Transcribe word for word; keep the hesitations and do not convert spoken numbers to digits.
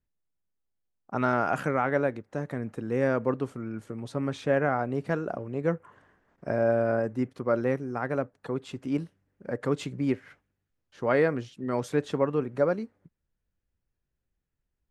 انا اخر عجله جبتها كانت اللي هي برضو في ال- في المسمى الشارع نيكل او نيجر. آه دي بتبقى اللي هي العجله بكاوتش تقيل، آه، كاوتش كبير شويه، مش ما وصلتش برضو للجبلي.